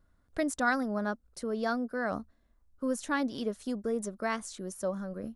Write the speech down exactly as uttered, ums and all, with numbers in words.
Prince Darling went up to a young girl who was trying to eat a few blades of grass. She was so hungry.